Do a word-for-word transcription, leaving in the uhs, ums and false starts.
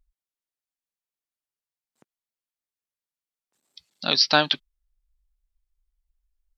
Now it's time to